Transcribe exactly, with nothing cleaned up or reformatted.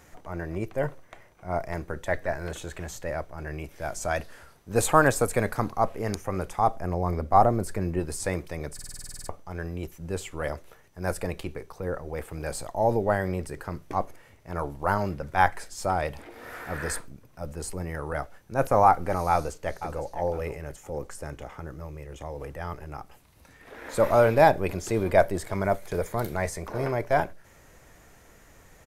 underneath there uh, and protect that, and it's just going to stay up underneath that side. This harness that's going to come up in from the top and along the bottom, it's going to do the same thing. It's up underneath this rail, and that's going to keep it clear away from this. All the wiring needs to come up and around the back side of this of this linear rail, and that's a lot going to allow this deck to go all the way in its full extent, one hundred millimeters all the way down and up. So other than that, we can see we've got these coming up to the front nice and clean like that.